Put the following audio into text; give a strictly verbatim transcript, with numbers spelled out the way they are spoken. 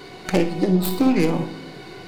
Painting in the studio.